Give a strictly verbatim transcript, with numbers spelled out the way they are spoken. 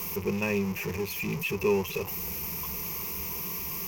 of a name for his future daughter.